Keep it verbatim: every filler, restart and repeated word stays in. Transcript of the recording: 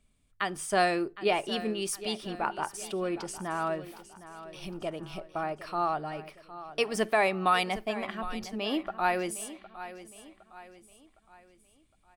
And so, and yeah, so, even you speaking yeah, about that story about just that now of him getting hit by a car, like, it was a very minor thing that happened to me, but I was,